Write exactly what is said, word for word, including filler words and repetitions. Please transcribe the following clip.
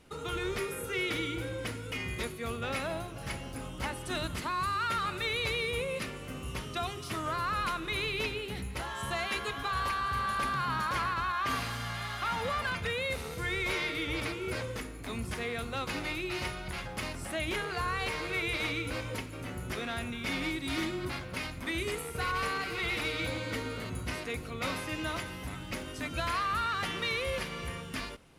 Blue sea, if your love has to tie me, don't try me, say goodbye. I wanna be free. Don't say you love me, say you like me. When I need you beside me, stay close enough to guide me.